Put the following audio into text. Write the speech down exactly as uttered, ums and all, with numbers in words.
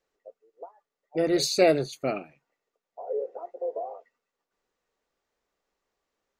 That is satisfied.